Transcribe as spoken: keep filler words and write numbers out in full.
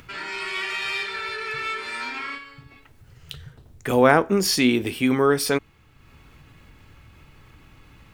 Go out and see the humorous and